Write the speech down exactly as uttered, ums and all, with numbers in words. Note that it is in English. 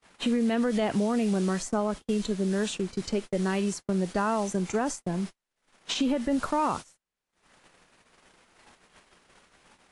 He remembered that morning when Marcella came to the nursery to take the nighties from the dolls and dress them. She had been cross.